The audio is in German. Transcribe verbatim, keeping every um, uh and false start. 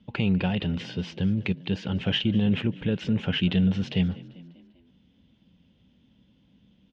Booking Guidance System gibt es an verschiedenen Flugplätzen verschiedene Systeme.